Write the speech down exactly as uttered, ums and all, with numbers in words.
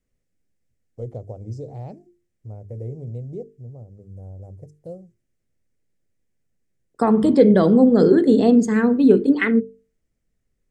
với cả quản lý dự án, mà cái đấy mình nên biết nếu mà mình là làm caster. Còn cái trình độ ngôn ngữ thì em sao, ví dụ tiếng Anh?